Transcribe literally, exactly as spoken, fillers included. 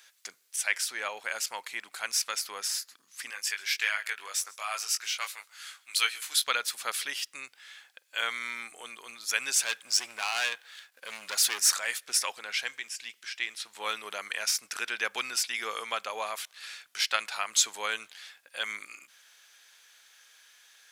dann zeigst du ja auch erstmal, okay, du kannst was, du hast finanzielle Stärke, du hast eine Basis geschaffen, um solche Fußballer zu verpflichten ähm, und, und sendest halt ein Signal, ähm, dass du jetzt reif bist, auch in der Champions League bestehen zu wollen oder im ersten Drittel der Bundesliga immer dauerhaft Bestand haben zu wollen. Ähm,